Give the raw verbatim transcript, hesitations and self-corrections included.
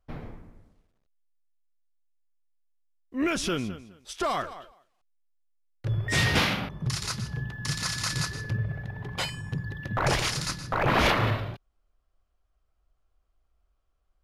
Mission start!